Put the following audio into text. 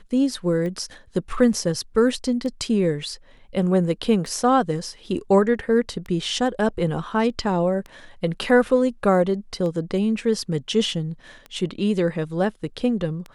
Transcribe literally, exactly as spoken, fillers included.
these words, the princess burst into tears, and when the king saw this, he ordered her to be shut up in a high tower and carefully guarded till the dangerous magician should either have left the kingdom